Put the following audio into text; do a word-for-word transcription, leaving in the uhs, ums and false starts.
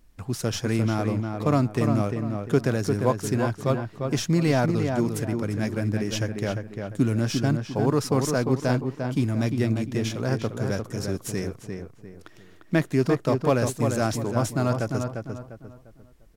húszas rémálom, karanténnal, kötelező vakcinákkal és milliárdos gyógyszeripari megrendelésekkel, különösen, ha Oroszország után Kína meggyengítése lehet a következő cél. Megtiltotta a palesztin zászló használatát az